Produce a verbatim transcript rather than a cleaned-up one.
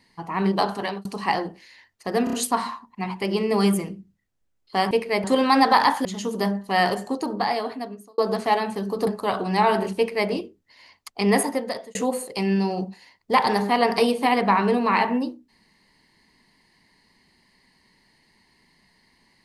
هتعامل بقى بطريقة مفتوحة قوي. فده مش صح، احنا محتاجين نوازن. ففكرة طول ما انا بقى قافلة مش هشوف ده. ففي كتب بقى، يا واحنا بنصور ده فعلا في الكتب نقرأ ونعرض الفكرة دي، الناس هتبدأ تشوف انه لا، انا فعلا اي فعل بعمله مع ابني